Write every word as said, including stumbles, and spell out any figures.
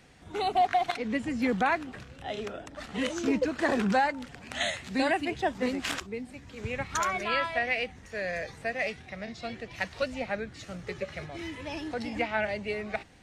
This is your bag. ايوه. This you took her bag. بنتي بنتي الكبيره حراميه سرقت سرقت كمان شنطه حد. خدي يا حبيبتي شنطتك يا ماما. خدي دي حراميه دي